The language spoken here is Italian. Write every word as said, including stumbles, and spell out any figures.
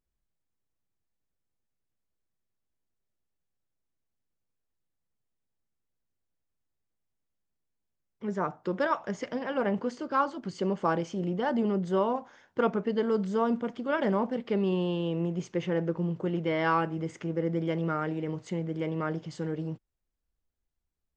Esatto, però eh, se ehm, allora in questo caso possiamo fare sì, l'idea di uno zoo, però proprio dello zoo in particolare no, perché mi, mi dispiacerebbe comunque l'idea di descrivere degli animali, le emozioni degli animali che sono rin